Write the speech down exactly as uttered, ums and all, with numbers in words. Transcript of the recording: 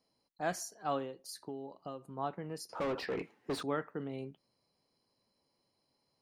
S. Eliot School of Modernist poetry, his work remained